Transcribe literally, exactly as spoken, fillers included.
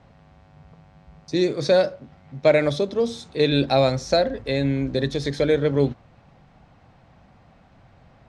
Sí, o sea, para nosotros el avanzar en derechos sexuales y reproductivos